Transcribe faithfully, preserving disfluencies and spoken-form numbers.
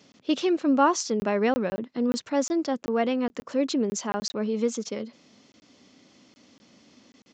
He came from Boston by railroad and was present at the wedding at the clergyman's house where he visited.